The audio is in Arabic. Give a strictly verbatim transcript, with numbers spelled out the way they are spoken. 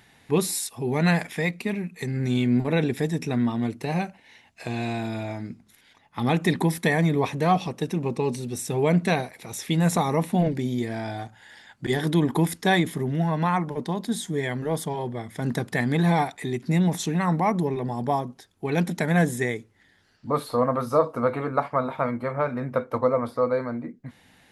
بص، هو انا فاكر اني المره اللي فاتت لما عملتها آه عملت الكفته يعني لوحدها وحطيت البطاطس. بس هو انت اصل في ناس اعرفهم بي آه بياخدوا الكفته يفرموها مع البطاطس ويعملوها صوابع. فانت بتعملها الاتنين مفصولين عن بعض ولا مع بعض ولا انت بتعملها ازاي؟ بص، هو انا بالظبط بجيب اللحمه اللي احنا بنجيبها اللي انت بتاكلها مسلوقه دايما دي.